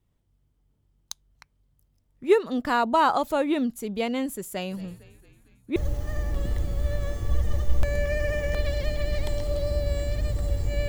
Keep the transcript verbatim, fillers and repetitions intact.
Wiem nkaabɔ a ɔfa wiem tebea ne nsesae ho.